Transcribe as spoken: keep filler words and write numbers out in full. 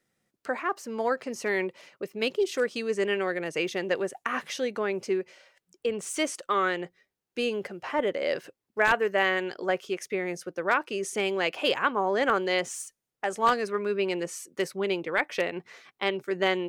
perhaps more concerned with making sure he was in an organization that was actually going to insist on being competitive, rather than, like he experienced with the Rockies, saying like, hey, I'm all in on this as long as we're moving in this this winning direction. And for then